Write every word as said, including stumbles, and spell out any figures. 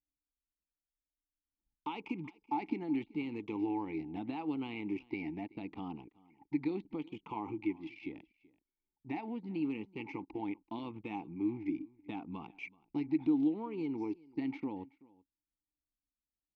I can I can understand the DeLorean. Now that one I understand. That's iconic. The Ghostbusters car, who gives a shit? That wasn't even a central point of that movie that much. Like, the DeLorean was central